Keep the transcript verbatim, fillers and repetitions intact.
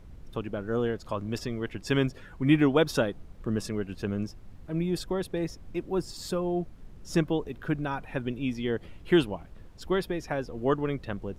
I told you about it earlier. It's called Missing Richard Simmons. We needed a website for Missing Richard Simmons. I'm going to use Squarespace. It was so simple. It could not have been easier. Here's why. Squarespace has award-winning templates